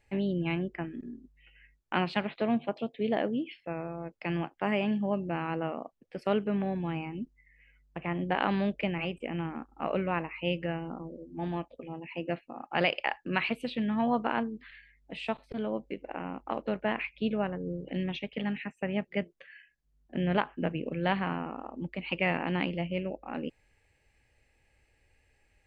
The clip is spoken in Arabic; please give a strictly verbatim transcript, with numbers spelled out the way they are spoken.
مين يعني كان. انا عشان رحت لهم فترة طويلة قوي، فكان وقتها يعني هو ب- على اتصال بماما يعني. فكان بقى ممكن عادي انا اقول له على حاجة او ماما تقول له على حاجة، فالاقي ما احسش ان هو بقى ال- الشخص اللي هو بيبقى اقدر بقى احكي له على ال- المشاكل اللي انا حاسة بيها بجد. انه لا، ده بيقول لها ممكن حاجة انا قايلها له عليه.